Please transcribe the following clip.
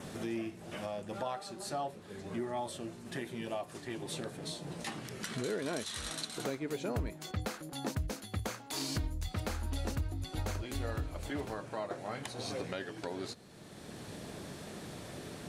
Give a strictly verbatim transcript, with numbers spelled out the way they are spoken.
the uh, the box itself, you are also taking it off the table surface. Very nice. So thank you for showing me. These are a few of our product lines. This is the Mega Pro. This